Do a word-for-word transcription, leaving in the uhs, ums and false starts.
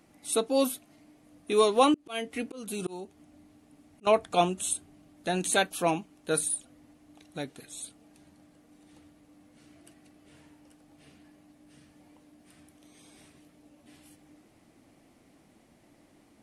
Suppose your one point zero zero zero not comes, then set from this like this.